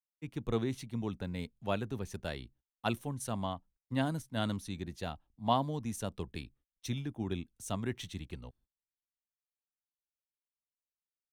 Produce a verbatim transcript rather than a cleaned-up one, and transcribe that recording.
ലേക്ക് പ്രവേശിക്കുമ്പോൾ തന്നെ വലതുവശത്തായി അൽഫോൻസാമ്മ ജ്ഞാനസ്നാനം സ്വീകരിച്ച മാമോദീസാ തൊട്ടി ചില്ലുകൂടിൽ സംരക്ഷിച്ചിരിക്കുന്നു